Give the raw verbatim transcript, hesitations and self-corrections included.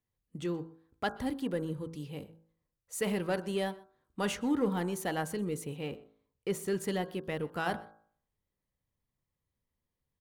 جو پتھر کی بنی ہوتی ہے۔ سہروردیہ مشہور روحانی سلاسل میں سے ہے۔ اس سلسلہ کے پیروکار